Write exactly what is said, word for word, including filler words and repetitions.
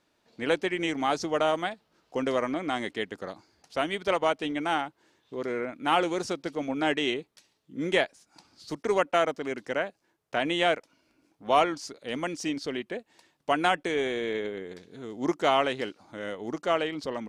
நிலத்தடி நீர் மாசுபடாமல் கொண்டு வரணும்னு நாங்கள் கேட்டுக்கிறோம். சமீபத்தில் பார்த்திங்கன்னா ஒரு நாலு வருஷத்துக்கு முன்னாடி இங்கே சுற்று வட்டாரத்தில் இருக்கிற தனியார் வால்ஸ் எம்என்சின்னு சொல்லிட்டு பன்னாட்டு உருக்கு ஆலைகள், உருக்கு ஆலைகள்னு சொல்ல